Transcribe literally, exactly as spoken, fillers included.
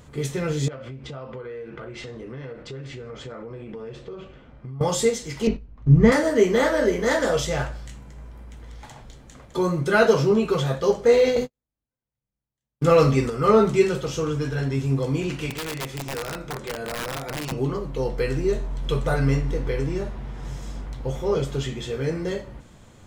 que este no sé si ha fichado por el Paris Saint-Germain, el Chelsea o no sé, algún equipo de estos. Moses, es que nada de nada de nada, o sea, contratos únicos a tope. No lo entiendo, no lo entiendo estos sobres de treinta y cinco mil, que qué beneficio dan, porque la verdad a ninguno, todo pérdida, totalmente pérdida. Ojo, esto sí que se vende.